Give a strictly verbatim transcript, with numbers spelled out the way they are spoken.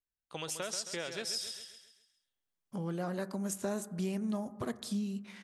¿Cómo estás? ¿Qué haces? Hola, hola, ¿cómo estás? Bien, ¿no? Por aquí